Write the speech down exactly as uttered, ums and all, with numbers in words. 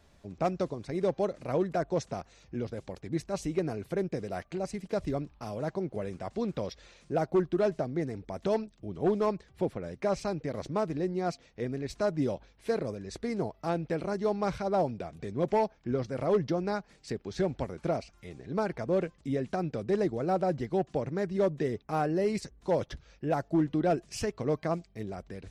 Un tanto conseguido por Raúl da Costa. Los deportivistas siguen al frente de la clasificación, ahora con cuarenta puntos. La Cultural también empató uno uno, fue fuera de casa en tierras madrileñas en el estadio Cerro del Espino ante el Rayo Majadahonda. De nuevo, los de Raúl Llona se pusieron por detrás en el marcador y el tanto de la igualada llegó por medio de Aleix Coch. La Cultural se coloca en la tercera